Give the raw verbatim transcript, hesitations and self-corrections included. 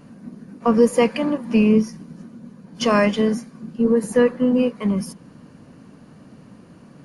Of the second of these charges he was certainly innocent.